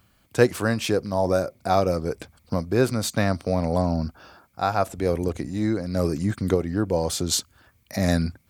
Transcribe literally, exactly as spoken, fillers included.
take friendship and all that out of it. From a business standpoint alone, I have to be able to look at you and know that you can go to your bosses and